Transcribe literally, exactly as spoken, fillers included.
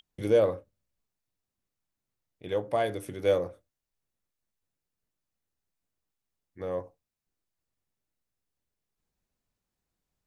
Filho dela? Ele é o pai do filho dela? Não.